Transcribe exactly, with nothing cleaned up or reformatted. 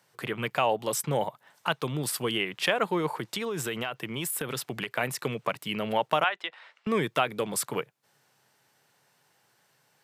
керівника обласного, а тому своєю чергою хотіли зайняти місце в республіканському партійному апараті, ну і так до Москви.